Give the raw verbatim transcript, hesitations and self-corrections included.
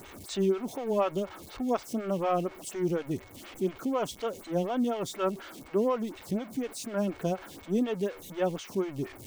sıyırı kovada su astına galyp süýredi. İlki başta ýagan ýagyşlar doli tinip ýetişmänkä ýene-de ýagyş goýdy.